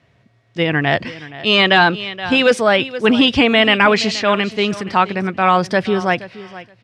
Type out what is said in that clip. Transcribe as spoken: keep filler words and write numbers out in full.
The internet. the internet. And, um, and um, he was like, he was when like, he came in and I was just showing him things and talking to him about all this stuff, he was like,